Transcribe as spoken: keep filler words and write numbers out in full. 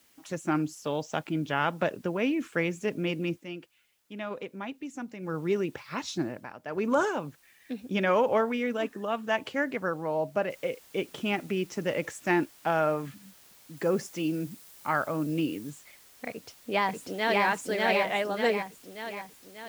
to some soul-sucking job. But the way you phrased it made me think, you know, it might be something we're really passionate about, that we love, you know, or we like love that caregiver role, but it, it, it can't be to the extent of ghosting our own needs. Right. Yes. Right. No, yes. You're absolutely no, right. Yes. I love no, it. Yes. No, yes. No,